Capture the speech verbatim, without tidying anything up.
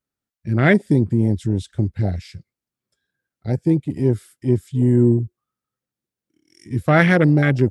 And I think the answer is compassion. I think if if you if I had a magic